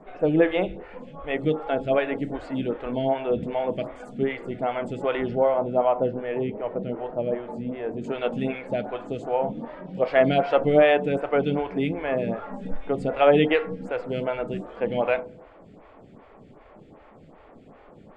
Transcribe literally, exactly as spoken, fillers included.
Ça roulait bien. Mais écoute, c'est un travail d'équipe aussi. Là. Tout le monde, tout le monde a participé. C'est quand même, que ce soit les joueurs en désavantage numérique qui ont fait un gros travail aussi. C'est sûr, notre ligne, ça a produit ce soir. Le prochain match, ça peut être, ça peut être une autre ligne, mais écoute, c'est un travail d'équipe. Ça se vraiment notre très content.